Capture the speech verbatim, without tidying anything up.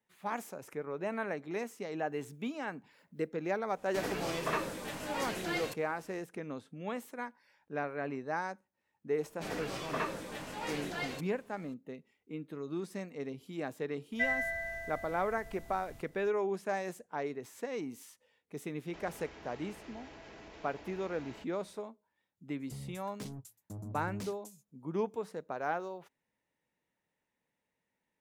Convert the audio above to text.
farsas que rodean a la iglesia y la desvían de pelear la batalla como esta. Pero aquí lo que hace es que nos muestra la realidad de estas personas que abiertamente introducen herejías. Herejías, la palabra que, que Pedro usa es aireseis, que significa sectarismo, partido religioso, división, bando, grupo separado.